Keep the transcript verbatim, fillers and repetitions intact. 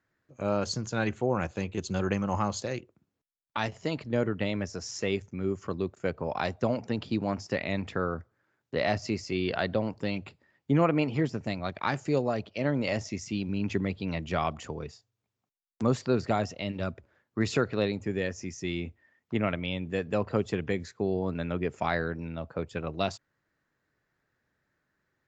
uh, Cincinnati four, and I think it's Notre Dame and Ohio State. I think Notre Dame is a safe move for Luke Fickell. I don't think he wants to enter the S E C. I don't think, you know what I mean? Here's the thing. Like, I feel like entering the S E C means you're making a job choice. Most of those guys end up recirculating through the S E C. You know what I mean? That they'll coach at a big school and then they'll get fired and they'll coach at a less.